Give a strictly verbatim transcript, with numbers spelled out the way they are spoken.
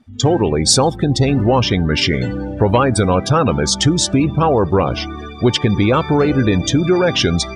totally self-contained washing machine provides an autonomous two-speed power brush, which can be operated in two directions